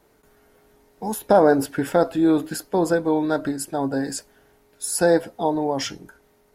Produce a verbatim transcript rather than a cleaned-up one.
Most parents prefer to use disposable nappies nowadays to save on washing.